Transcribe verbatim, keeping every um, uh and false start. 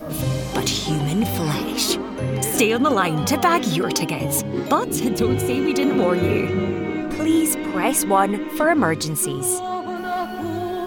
but human flesh. Stay on the line to bag your tickets, but don't say we didn't warn you. Please press one for emergencies.